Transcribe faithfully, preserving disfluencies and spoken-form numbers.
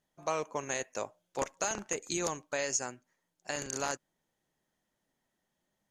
balkoneto, portante ion pezan en la